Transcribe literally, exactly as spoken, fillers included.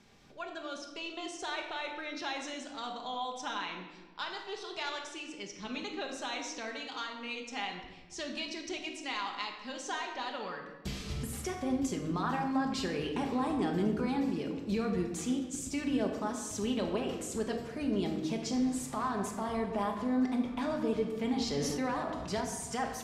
One of the most famous sci-fi franchises of all time, Unofficial Galaxies, is coming to COSI starting on May tenth. So get your tickets now at cosi dot org. Step into modern luxury at Langham in Grandview. Your boutique Studio Plus suite awaits with a premium kitchen, spa-inspired bathroom, and elevated finishes throughout. Just steps